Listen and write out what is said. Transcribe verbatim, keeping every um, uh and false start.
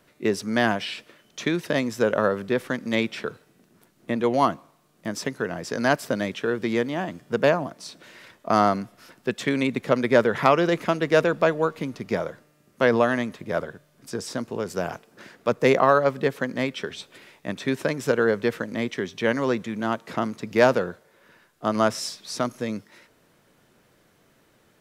is mesh two things that are of different nature into one and synchronize. And that's the nature of the yin-yang, the balance. Um, the two need to come together. How do they come together? By working together, by learning together. It's as simple as that. But they are of different natures. And two things that are of different natures generally do not come together unless something